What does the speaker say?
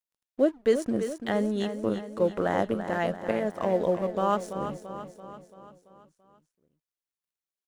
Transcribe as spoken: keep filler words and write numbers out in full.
What business and ye would go blabbing thy affairs all over Boston?